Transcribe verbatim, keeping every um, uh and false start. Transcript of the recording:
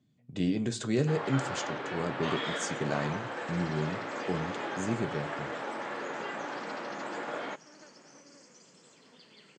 Die industrielle Infrastruktur bildeten Ziegeleien, Mühlen und Sägewerke.